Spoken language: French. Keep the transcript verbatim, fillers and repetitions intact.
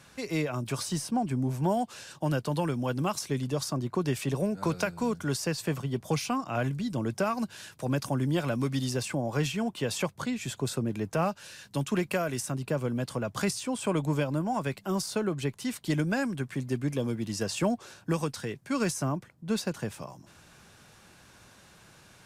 Et un durcissement du mouvement. En attendant le mois de mars, les leaders syndicaux défileront côte à côte le seize février prochain à Albi, dans le Tarn, pour mettre en lumière la mobilisation en région qui a surpris jusqu'au sommet de l'État. Dans tous les cas, les syndicats veulent mettre la pression sur le gouvernement avec un seul objectif qui est le même depuis le début de la mobilisation, le retrait pur et simple de cette réforme.